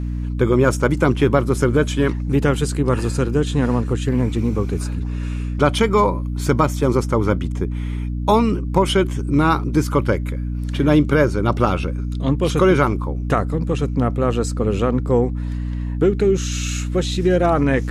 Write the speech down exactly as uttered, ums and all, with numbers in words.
tego miasta. Witam Cię bardzo serdecznie. Witam wszystkich bardzo serdecznie. Roman Kościelniak, Dziennik Bałtycki. Dlaczego Sebastian został zabity? On poszedł na dyskotekę, czy na imprezę, na plażę on poszedł, z koleżanką. Tak, on poszedł na plażę z koleżanką. Był to już właściwie ranek